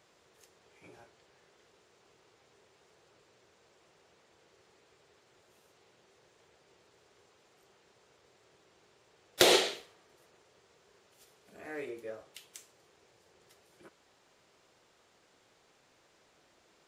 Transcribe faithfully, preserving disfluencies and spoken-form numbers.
Ingat. There you go.